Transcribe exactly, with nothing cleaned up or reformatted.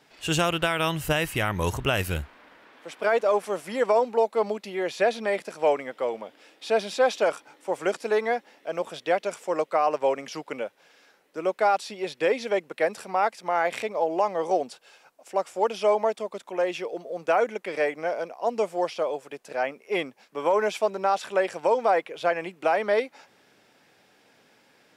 Ze zouden daar dan vijf jaar mogen blijven. Verspreid over vier woonblokken moeten hier zesennegentig woningen komen. zesenzestig voor vluchtelingen en nog eens dertig voor lokale woningzoekenden. De locatie is deze week bekendgemaakt, maar hij ging al langer rond. Vlak voor de zomer trok het college om onduidelijke redenen een ander voorstel over dit terrein in. Bewoners van de naastgelegen woonwijk zijn er niet blij mee.